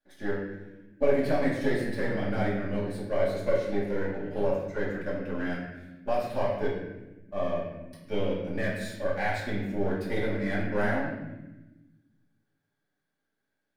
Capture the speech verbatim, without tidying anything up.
next year. But if you tell me it's Jason Tatum, I'm not even remotely surprised, especially if they're able to pull off the trade for Kevin Durant. Lots of talk that uh, the, the Nets are asking for Tatum and Brown.